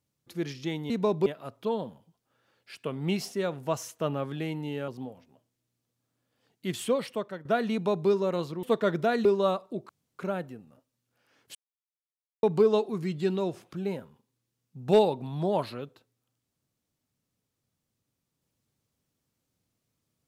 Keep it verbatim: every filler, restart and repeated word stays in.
утверждение либо о том, что миссия восстановления возможна. И все, что когда-либо было разрушено, что когда-либо было украдено, все, что было уведено в плен, Бог может